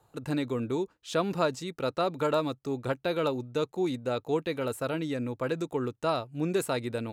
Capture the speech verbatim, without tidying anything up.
ವರ್ಧನೆಗೊಂಡು ಶಂಭಾಜಿ ಪ್ರತಾಪ್ಗಢ ಮತ್ತು ಘಟ್ಟಗಳ ಉದ್ದಕ್ಕೂ ಇದ್ದ ಕೋಟೆಗಳ ಸರಣಿಯನ್ನು ಪಡೆದುಕೊಳ್ಳುತ್ತಾ ಮುಂದೆ ಸಾಗಿದನು.